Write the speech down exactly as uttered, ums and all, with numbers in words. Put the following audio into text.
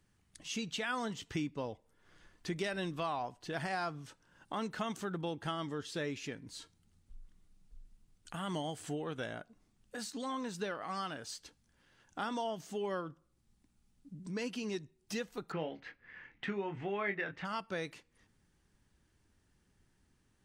She challenged people to get involved, to have uncomfortable conversations. I'm all for that, as long as they're honest. I'm all for making it difficult to avoid a topic